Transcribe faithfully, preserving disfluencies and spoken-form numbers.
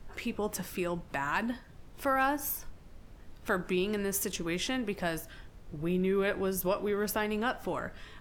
people to feel bad for us for being in this situation because we knew it was what we were signing up for.